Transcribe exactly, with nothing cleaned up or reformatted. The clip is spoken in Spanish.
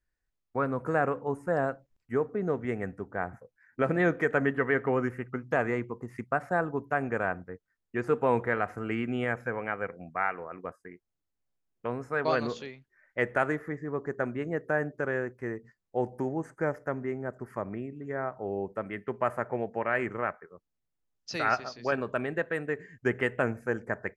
Bueno, claro, o sea, yo opino bien en tu caso. Lo único que también yo veo como dificultad de ahí, porque si pasa algo tan grande, yo supongo que las líneas se van a derrumbar o algo así. Entonces, Bueno, bueno, sí. está difícil porque también está entre que o tú buscas también a tu familia o también tú pasas como por ahí rápido. O Sí, sí, sea, sí, sí. bueno, también depende de qué tan cerca te